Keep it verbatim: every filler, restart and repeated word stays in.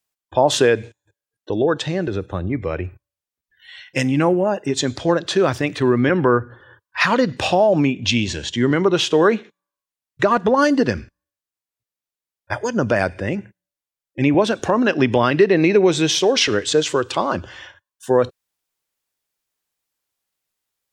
Paul said, the Lord's hand is upon you, buddy. And you know what? It's important too, I think, to remember, how did Paul meet Jesus? Do you remember the story? God blinded him. That wasn't a bad thing. And he wasn't permanently blinded, and neither was this sorcerer. It says for a time. For a